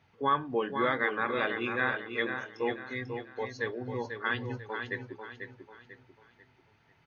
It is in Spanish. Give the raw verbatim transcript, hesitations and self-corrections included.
Juan volvió a ganar la Liga Euskotren por segundo año consecutivo.